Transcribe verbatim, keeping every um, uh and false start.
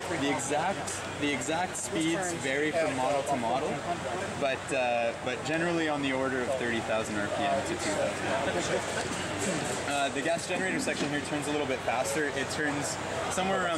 The exact the exact speeds vary from model to model, but uh, but generally on the order of thirty thousand R P M to two thousand. Uh, the gas generator section here turns a little bit faster. It turns somewhere around